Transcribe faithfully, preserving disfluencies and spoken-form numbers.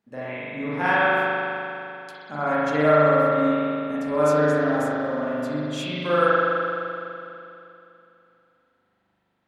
Then you have uh, J R Murphy, and to a lesser extent, Irvine, two cheaper